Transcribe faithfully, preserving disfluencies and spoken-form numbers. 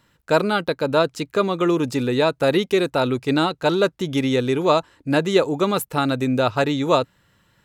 ಕರ್ನಾಟಕದ ಚಿಕ್ಕಮಗಳೂರು ಜಿಲ್ಲೆಯ ತರೀಕೆರೆ ತಾಲ್ಲೂಕಿನ ಕಲ್ಲತ್ತಿಗಿರಿಯಲ್ಲಿರುವ ನದಿಯ ಉಗಮಸ್ಥಾನದಿಂದ ಹರಿಯುವ